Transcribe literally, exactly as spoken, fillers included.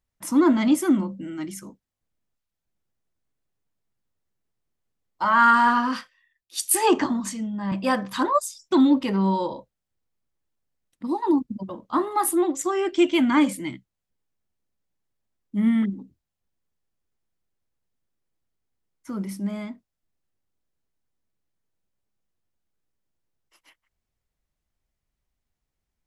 そんなん何すんのってなりそう。あー、きついかもしんない。いや、楽しいと思うけど、どうなんだろう。あんまその、そういう経験ないですね。うん。そうですね。